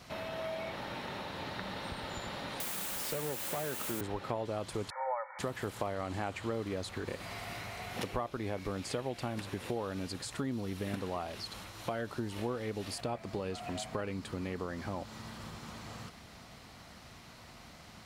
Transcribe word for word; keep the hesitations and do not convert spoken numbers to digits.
Several fire crews were called out to a structure fire on Hatch Road yesterday. The property had burned several times before and is extremely vandalized. Fire crews were able to stop the blaze from spreading to a neighboring home.